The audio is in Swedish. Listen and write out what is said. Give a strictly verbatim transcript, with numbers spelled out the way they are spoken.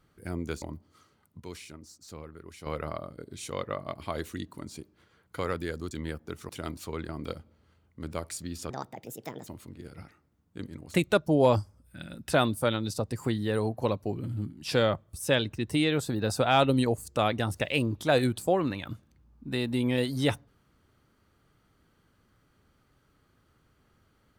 ända från börsens server och köra, köra high frequency. Köra det då till meter från trendföljande med dagsvisa data i princip som fungerar. Det är min åsikt. Titta på eh, trendföljande strategier och kolla på köp, säljkriterier och så vidare, så är de ju ofta ganska enkla i utformningen. Det, det är inget jätte